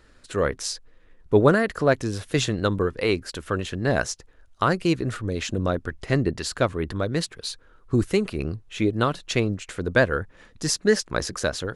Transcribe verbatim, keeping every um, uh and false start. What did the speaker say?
asteroids. But when I had collected a sufficient number of eggs to furnish a nest, I gave information of my pretended discovery to my mistress, who, thinking she had not changed for the better, dismissed my successor